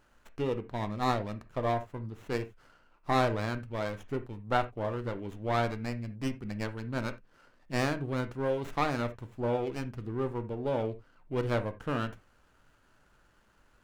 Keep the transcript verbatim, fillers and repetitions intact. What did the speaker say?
stood upon an island cut off from the safe highland by a strip of backwater that was widening and deepening every minute, and when it rose high enough to flow into the river below, would have a current